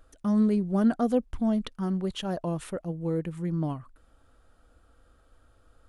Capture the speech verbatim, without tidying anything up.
Only one other point on which I offer a word of remark.